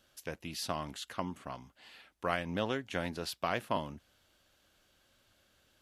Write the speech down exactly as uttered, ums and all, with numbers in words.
that these songs come from. Brian Miller joins us by phone.